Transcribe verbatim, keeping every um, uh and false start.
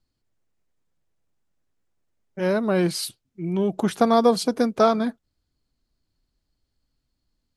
É, mas não custa nada você tentar, né?